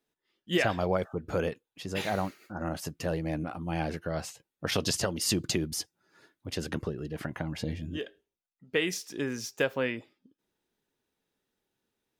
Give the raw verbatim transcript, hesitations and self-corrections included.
Yeah. That's how my wife would put it. She's like, I don't, I don't know what to tell you, man. My eyes are crossed. Or she'll just tell me soup tubes, which is a completely different conversation. Yeah. Based is definitely